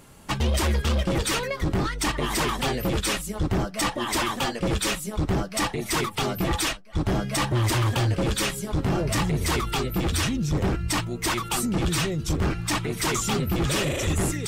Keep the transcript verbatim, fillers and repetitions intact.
Dale presión, toca, dale presión, toca, toca, toca, dale presión, toca. D J Buquê simplesmente simplesmente